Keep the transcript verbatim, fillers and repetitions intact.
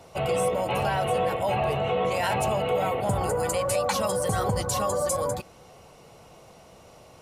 I can smoke clouds in the open. Yeah, I told you I want it when it ain't chosen. I'm the chosen one.